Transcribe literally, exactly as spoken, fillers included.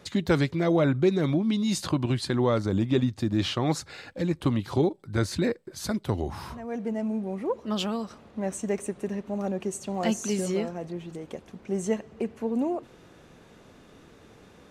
On discute avec Nawal Benamou, ministre bruxelloise à l'égalité des chances. Elle est au micro d'Asley Santoro. Nawal Benamou, bonjour. Bonjour. Merci d'accepter de répondre à nos questions avec sur plaisir. Radio Judaïka. Tout plaisir est pour nous.